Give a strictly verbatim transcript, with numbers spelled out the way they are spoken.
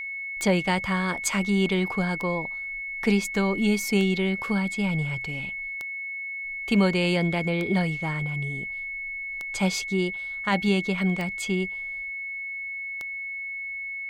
저희가 다 자기 일을 구하고 그리스도 예수의 일을 구하지 아니하되 디모데의 연단을 너희가 아나니 자식이 아비에게 함같이